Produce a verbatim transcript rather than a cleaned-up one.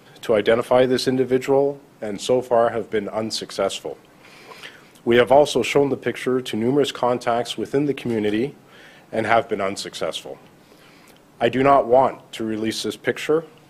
to identify this individual and so far have been unsuccessful. We have also shown the picture to numerous contacts within the community and have been unsuccessful. I do not want to release this picture